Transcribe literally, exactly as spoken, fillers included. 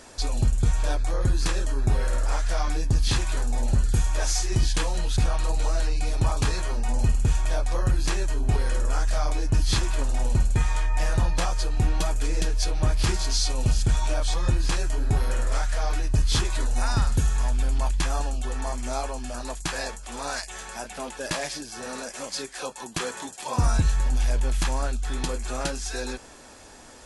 Got birds everywhere, I call it the chicken room. Got six rooms, count no money in my living room. Got birds everywhere, I call it the chicken room. And I'm about to move my bed into my kitchen soon. Got birds everywhere, I call it the chicken room. I'm in my fountain with my mouth, I'm on a fat blunt. I dump the ashes in an empty cup of Grey Poupon. I'm having fun, prima donna, selling